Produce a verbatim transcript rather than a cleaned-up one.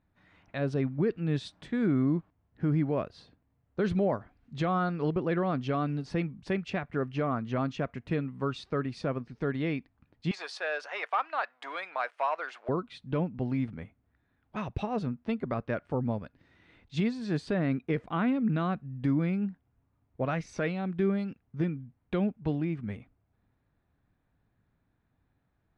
as a witness to who he was. There's more. John, a little bit later on, John, same same chapter of John, John chapter ten, verse thirty-seven through thirty-eight, Jesus says, hey, if I'm not doing my Father's works, don't believe me. Wow, pause and think about that for a moment. Jesus is saying, if I am not doing what I say I'm doing, then don't believe me.